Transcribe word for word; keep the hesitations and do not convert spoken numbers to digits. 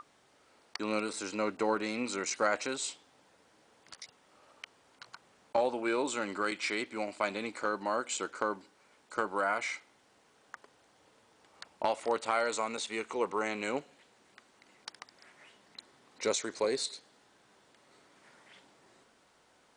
You'll notice there's no door dings or scratches. All the wheels are in great shape. You won't find any curb marks or curb, curb rash. All four tires on this vehicle are brand new, just replaced.